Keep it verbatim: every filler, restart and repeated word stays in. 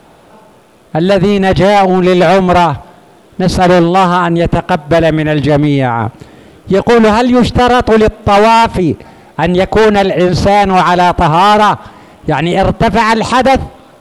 الذين جاءوا للعمرة، نسأل الله أن يتقبل من الجميع. يقول: هل يشترط للطواف أن يكون الإنسان على طهارة؟ يعني ارتفع الحدث